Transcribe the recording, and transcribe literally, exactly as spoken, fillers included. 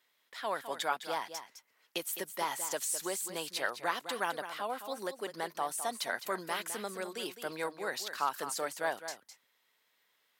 powerful drop yet. It's the best of Swiss nature wrapped around a powerful liquid menthol center for maximum relief from your worst cough and sore throat.